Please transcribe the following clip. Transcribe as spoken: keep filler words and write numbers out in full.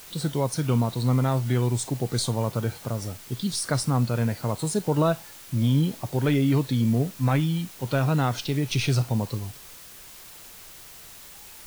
tu situaci doma, to znamená v Bělorusku, popisovala tady v Praze. Jaký vzkaz nám tady nechala? Co si podle ní a podle jejího týmu mají po téhle návštěvě Češi zapamatovat?